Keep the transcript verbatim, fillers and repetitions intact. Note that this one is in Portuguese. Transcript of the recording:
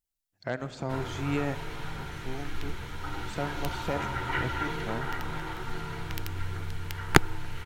A nostalgia, no fundo, está no nosso cérebro, é tudo, não é?